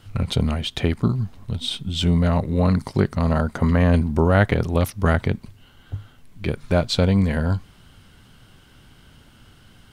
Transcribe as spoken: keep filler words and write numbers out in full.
That's a nice taper. Let's zoom out one click on our command bracket, left bracket. Get that setting there.